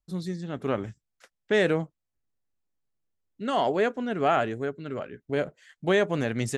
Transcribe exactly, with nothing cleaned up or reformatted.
son ciencias naturales. Pero, no, voy a poner varios, voy a poner varios. Voy a, voy a poner mis